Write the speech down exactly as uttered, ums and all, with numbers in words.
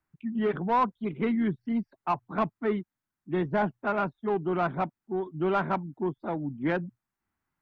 particulièrement qui réussissent à frapper les installations de l'Aramco de l'Aramco saoudienne